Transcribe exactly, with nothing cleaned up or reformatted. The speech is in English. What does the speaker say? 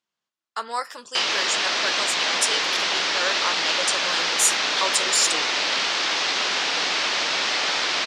A more complete version of Pirkle's narrative can be heard on Negativland's Helter's story.